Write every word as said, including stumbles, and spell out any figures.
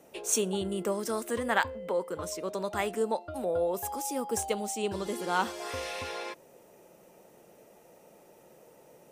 死人に同情するなら僕の仕事の待遇ももう少し良くしてほしいものですが。